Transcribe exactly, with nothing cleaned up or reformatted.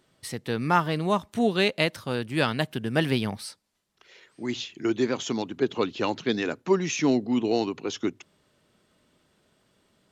Cette marée noire pourrait être due à un acte de malveillance. Oui, le déversement du pétrole qui a entraîné la pollution au goudron de presque